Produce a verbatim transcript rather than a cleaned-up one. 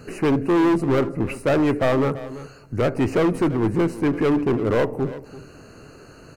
świętując zmartwychwstanie Pana w dwa tysiące dwudziestym piątym roku